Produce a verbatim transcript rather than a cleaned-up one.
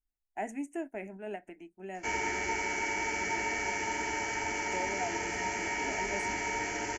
¿Has visto, por ejemplo, la película de todo al mismo tiempo? Algo así.